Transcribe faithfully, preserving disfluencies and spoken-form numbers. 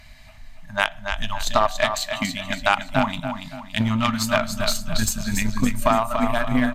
And that, and that it'll stop executing at that point. And you'll notice that this, this is an include file that we had here.